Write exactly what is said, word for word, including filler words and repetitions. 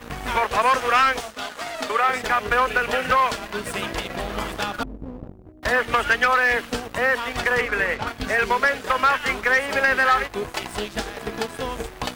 Por favor, Durán. Durán, campeón del mundo. Esto, señores, es increíble. El momento más increíble de la vida.